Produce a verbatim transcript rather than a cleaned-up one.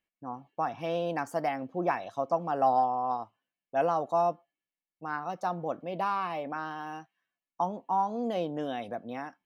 เนาะ ปล่อยให้นักแสดงผู้ใหญ่เขาต้องมารอ แล้วเราก็ มาก็จำบทไม่ได้ มาอ๊อง ๆ เหนื่อย ๆ แบบเนี้ย